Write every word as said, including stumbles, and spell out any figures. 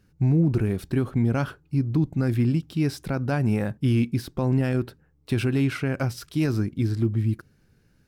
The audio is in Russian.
Мудрые в трех мирах идут на великие страдания и исполняют тяжелейшие аскезы из любви.